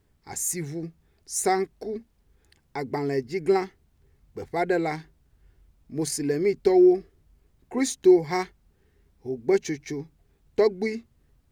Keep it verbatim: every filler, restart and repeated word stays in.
asiʋu, saŋku, agbalẽdzigla, gbeƒãɖela, moselmitɔwo, kristoha, hogbetsotso, tɔgbui